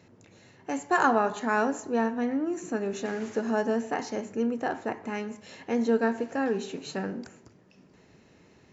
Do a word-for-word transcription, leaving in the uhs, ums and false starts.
as part of our trials we are finding solutions to hurdles such as limited flight times and geographical restrictions